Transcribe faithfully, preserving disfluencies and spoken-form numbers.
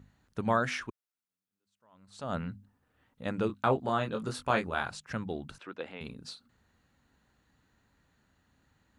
The marsh was in the strong sun, and the outline of the spyglass trembled through the haze.